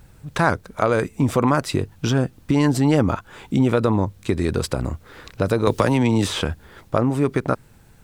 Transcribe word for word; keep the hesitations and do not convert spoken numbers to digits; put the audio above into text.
Tak, ale informacje, że pieniędzy nie ma i nie wiadomo, kiedy je dostaną. Dlatego, panie ministrze, pan mówi o piętnastym